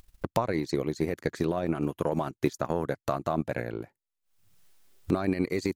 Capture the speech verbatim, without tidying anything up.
ja Pariisi olisi hetkeksi lainannut romanttista hohdettaan Tampereelle. Nainen esitti